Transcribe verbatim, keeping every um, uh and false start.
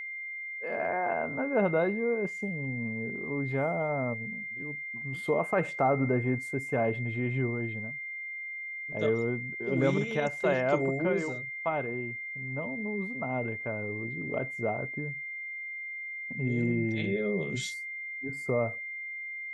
É, na verdade, eu, assim, eu já eu sou afastado das redes sociais nos dias de hoje, né? Aí Então, eu, eu lembro que essa Twitter tu época eu usa? parei. Não, não uso nada, cara. Eu uso o WhatsApp Meu e, e, Deus. e só.